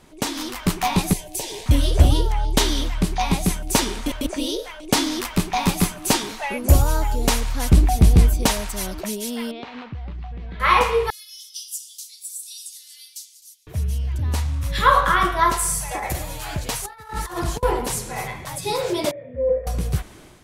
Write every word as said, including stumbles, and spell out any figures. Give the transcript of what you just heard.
E S T B E S T B E S T Walking, parking, play, till talk me. Hi everybody. How I got started. Well, I was born in Smyrna, ten minutes